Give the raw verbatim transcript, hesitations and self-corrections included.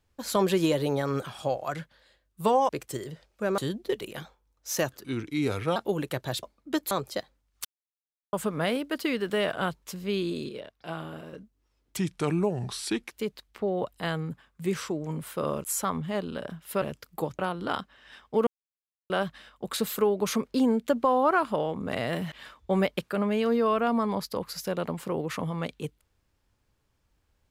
som regeringen har. Vad objektiv? Vad betyder det? Sett ur era olika perspektiv. Och för mig betyder det att vi uh, tittar långsiktigt på en vision för samhälle, för ett gott för alla. Och de också frågor som inte bara har med, och med ekonomi att göra. Man måste också ställa de frågor som har med